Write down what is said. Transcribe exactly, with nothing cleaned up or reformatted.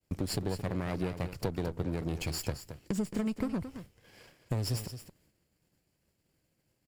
působilo v armádě, tak to bylo poměrně často. Ze strany koho? Ze strany